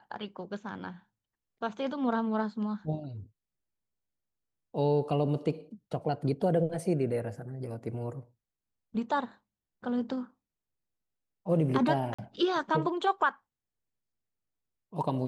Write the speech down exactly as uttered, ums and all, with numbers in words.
Riko ke sana. Pasti itu murah-murah semua. Wah. Oh, kalau metik coklat gitu ada nggak sih di daerah sana Jawa Timur? Blitar. Kalau itu Oh, di ada, Blitar. iya, Oh, kampung coklat. oh, kamu